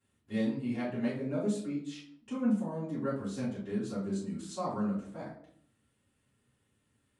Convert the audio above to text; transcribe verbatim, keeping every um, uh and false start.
Then he had to make another speech to inform the representatives of his new sovereign of the fact.